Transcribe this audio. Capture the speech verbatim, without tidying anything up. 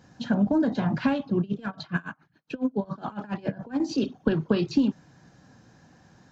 成功的展开独立调查，中国和澳大利亚的关系会不会进一步